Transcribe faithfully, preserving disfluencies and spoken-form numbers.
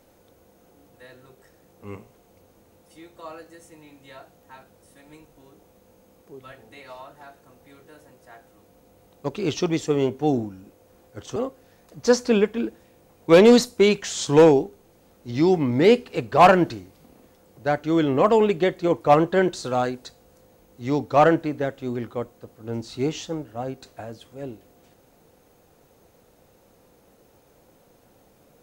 their look. Mm. Few colleges in India have swimming pool, pool, but they all have computers and chat room. Okay, it should be swimming pool. It's, you know, just a little. When you speak slow, you make a guarantee that you will not only get your contents right, you guarantee that you will get the pronunciation right as well.